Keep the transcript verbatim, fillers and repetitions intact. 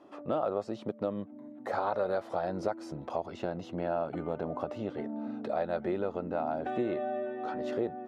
Ne? Also was ich mit einem Kader der Freien Sachsen brauche ich ja nicht mehr über Demokratie reden. Mit einer Wählerin der AfD kann ich reden.